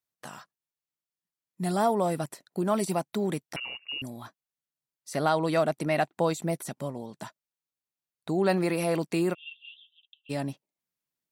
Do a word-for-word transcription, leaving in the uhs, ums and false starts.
tuudittaa. Ne lauloivat, kuin olisivat tuudittaneet minua. Se laulu johdatti meidät pois metsäpolulta. Tuulenviri heilutti irtiani.